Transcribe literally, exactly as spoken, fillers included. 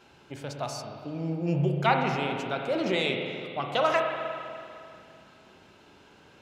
manifestação, com um bocado de gente, daquele jeito, com aquela